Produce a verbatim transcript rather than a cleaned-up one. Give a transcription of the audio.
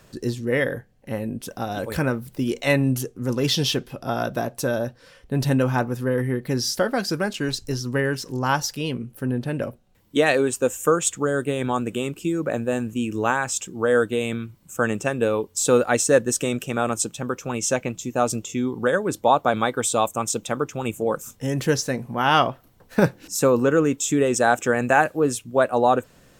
is rare. And uh, kind of the end relationship uh, that uh, Nintendo had with Rare here, because Star Fox Adventures is Rare's last game for Nintendo. Yeah, it was the first Rare game on the GameCube, and then the last Rare game for Nintendo. So I said this game came out on September twenty-second, two thousand two. Rare was bought by Microsoft on September twenty-fourth. Interesting. Wow. So literally two days after, and that was what a lot of